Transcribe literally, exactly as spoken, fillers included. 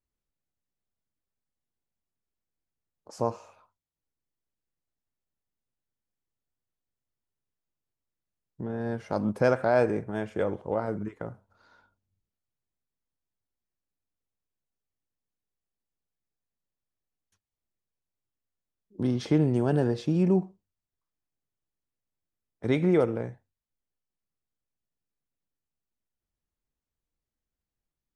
صح. ماشي، عديتها لك عادي. ماشي، يلا واحد ليك أهو. بيشيلني وانا بشيله. رجلي ولا ايه؟